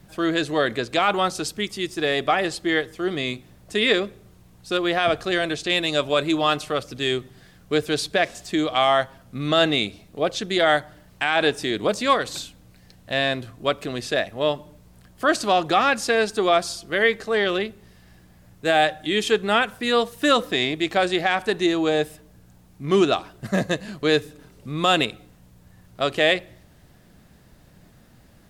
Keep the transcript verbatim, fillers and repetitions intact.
through his word, because God wants to speak to you today by his Spirit through me to you, so that we have a clear understanding of what he wants for us to do with respect to our money. What should be our attitude? What's yours? And what can we say? Well, first of all, God says to us very clearly that you should not feel filthy because you have to deal with moolah, with money. Okay?